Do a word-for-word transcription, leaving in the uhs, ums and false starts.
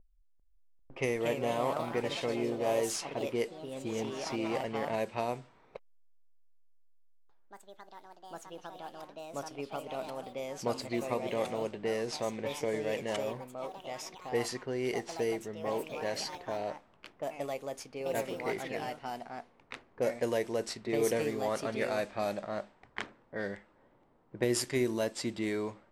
Okay, right now I'm going to show you guys how to get V N C on your iPod. Most of you probably don't know what it is. Most of you probably don't know what it is. Most of you probably don't know what it is, so I'm going to show you right now. Basically, it's a remote desktop. It like lets you do whatever you want on your iPod. It like lets you do whatever you want on your iPod. Or it basically lets you do